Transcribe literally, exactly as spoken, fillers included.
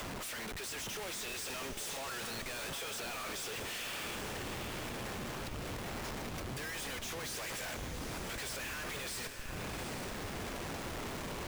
frame, because there's choices, and I'm smarter than the guy that chose that, obviously. There is no choice like that, because the happiness